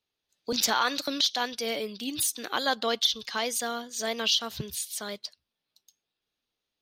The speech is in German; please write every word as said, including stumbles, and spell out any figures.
Unter anderem stand er in Diensten aller deutschen Kaiser seiner Schaffenszeit.